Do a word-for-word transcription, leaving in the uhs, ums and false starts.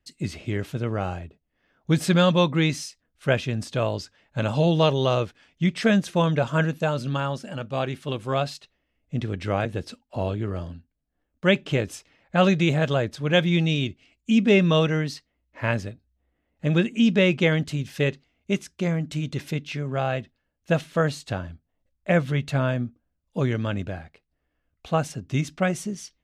is here for the ride. With some elbow grease, fresh installs, and a whole lot of love, you transformed one hundred thousand miles and a body full of rust into a drive that's all your own. Brake kits, L E D headlights, whatever you need, eBay Motors has it. And with eBay Guaranteed Fit, it's guaranteed to fit your ride the first time, every time, or your money back. Plus, at these prices,